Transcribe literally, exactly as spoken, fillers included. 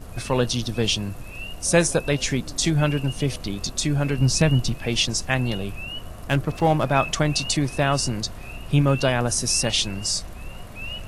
Nephrology Division says that they treat two hundred fifty to two hundred seventy patients annually and perform about twenty-two thousand hemodialysis sessions.